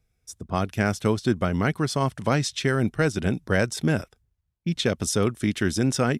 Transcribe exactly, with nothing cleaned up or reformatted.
It's the podcast hosted by Microsoft Vice Chair and President Brad Smith. Each episode features insight,